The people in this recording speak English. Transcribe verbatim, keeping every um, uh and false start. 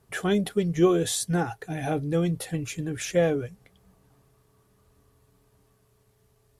Trying to enjoy a snack I have no intention of sharing.